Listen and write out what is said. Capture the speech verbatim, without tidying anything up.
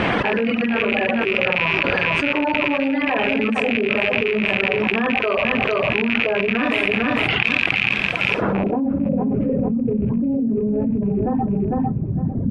歩きなのかなっていうのも、そこをこう見ながら楽しんでいただけるんじゃないかなと、なんと思っております。あります。